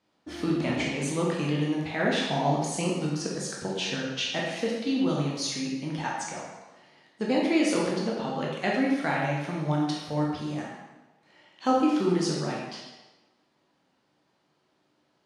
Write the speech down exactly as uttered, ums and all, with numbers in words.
The food pantry is located in the Parish Hall of Saint Luke's Episcopal Church at fifty William Street in Catskill. The pantry is open to the public every Friday from one to four p m Healthy food is a right.